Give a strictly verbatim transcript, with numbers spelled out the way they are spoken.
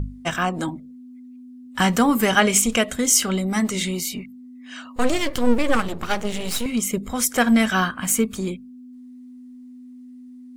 vers Adam. Adam verra les cicatrices sur les mains de Jésus. Au lieu de tomber dans les bras de Jésus, il se prosternera à ses pieds.